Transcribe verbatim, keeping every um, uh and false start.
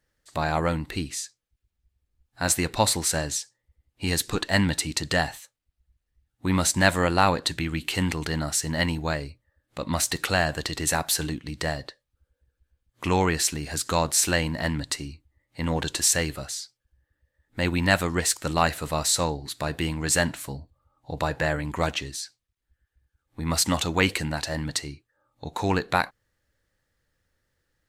by our own peace. As the Apostle says, he has put enmity to death. We must never allow it to be rekindled in us in any way, but must declare that it is absolutely dead. Gloriously has God slain enmity in order to save us. May we never risk the life of our souls by being resentful or by bearing grudges. We must not awaken that enmity or call it back